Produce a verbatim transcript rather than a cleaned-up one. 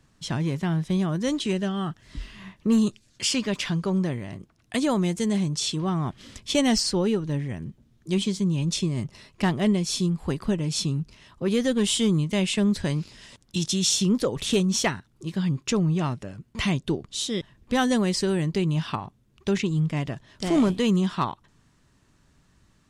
小姐这样分享，我真觉得啊，你是一个成功的人，而且我们也真的很期望哦，现在所有的人，尤其是年轻人，感恩的心、回馈的心，我觉得这个是你在生存以及行走天下一个很重要的态度。是，不要认为所有人对你好都是应该的，父母对你好